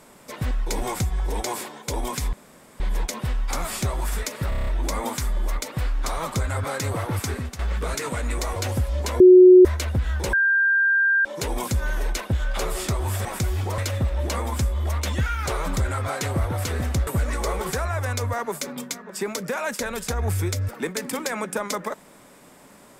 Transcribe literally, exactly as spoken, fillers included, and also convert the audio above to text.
Werewolf, werewolf, werewolf. Half werewolf, werewolf. I'm gonna body werewolf, body one the werewolf. Werewolf, half werewolf, werewolf. I'm gonna body werewolf, one the werewolf. Tell her no werewolf. She modela chano chabu fit. Limbe tule mutamba pa.